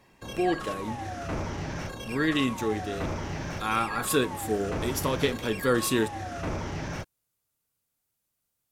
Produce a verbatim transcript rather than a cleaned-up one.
board game. Really enjoyed it. Uh, I've said it before, it started getting played very seriously.